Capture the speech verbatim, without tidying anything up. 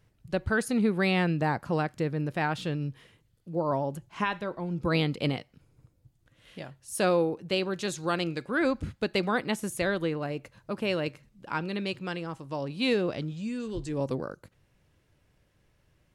The person who ran that collective in the fashion world had their own brand in it. Yeah. So they were just running the group, but they weren't necessarily like, okay, like I'm going to make money off of all you and you will do all the work.